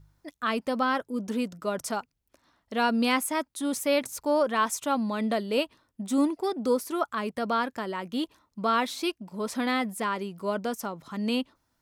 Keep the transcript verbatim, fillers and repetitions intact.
आइतबार उद्धृत गर्छ र म्यासाचुसेट्सको राष्ट्रमण्डलले जुनको दोस्रो आइतबारका लागि वार्षिक घोषणा जारी गर्दछ भन्ने